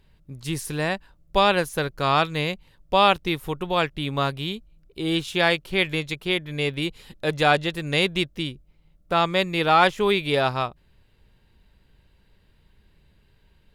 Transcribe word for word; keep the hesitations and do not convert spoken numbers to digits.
जिसलै भारत सरकार ने भारती फुटबाल टीमा गी एशियाई खेढें च खेढने दी इजाज़त नेईं दित्ती तां में निराश होई गेआ हा।